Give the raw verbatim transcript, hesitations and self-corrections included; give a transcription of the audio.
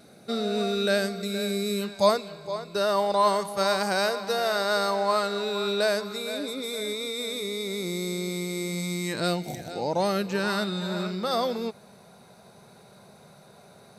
الذي قدر فهدى والذي أخرج المرعى